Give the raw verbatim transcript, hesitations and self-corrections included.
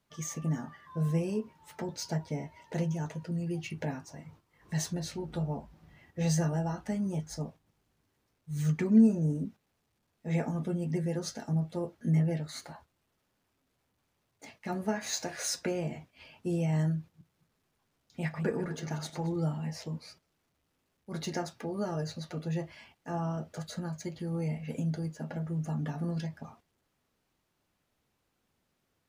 signál. Vy v podstatě tady děláte tu největší práci ve smyslu toho, že zaleváte něco v domnění, že ono to někdy vyroste, ono to nevyroste. Kam váš vztah spěje, je jakoby určitá spoluzávislost. Určitá spoluzávislost, protože uh, to, co nacituju, je, že intuice opravdu vám dávno řekla,